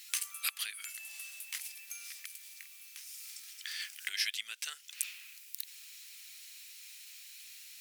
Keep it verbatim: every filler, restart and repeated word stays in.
après eux. Le jeudi matin,